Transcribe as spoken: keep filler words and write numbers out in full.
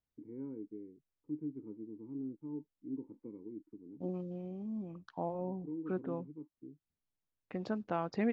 그래야 이게 컨텐츠 가지고서 하는 사업인 것 같더라고, 유튜브는. 음, 어, 그런 거 저런 거 그래도 해봤지. 괜찮다. 재밌,